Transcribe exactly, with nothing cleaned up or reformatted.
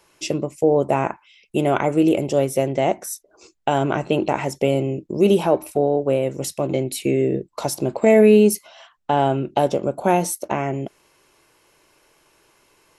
mentioned before that, you know, I really enjoy Zendesk. Um, I think that has been really helpful with responding to customer queries, um, urgent requests, and